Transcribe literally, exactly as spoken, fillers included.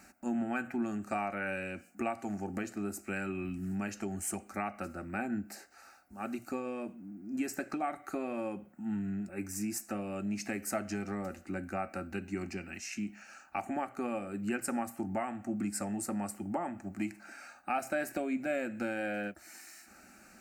în momentul în care Platon vorbește despre el, numește un Socrate dement. Adică este clar că există niște exagerări legate de Diogene și acum că el se masturba în public sau nu se masturba în public, asta este o idee de